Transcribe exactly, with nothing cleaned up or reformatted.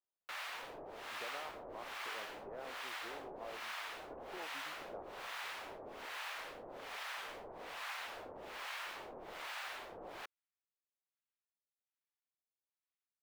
Und danach machte er diverse Soloalben, vorwiegend Schlagzeug.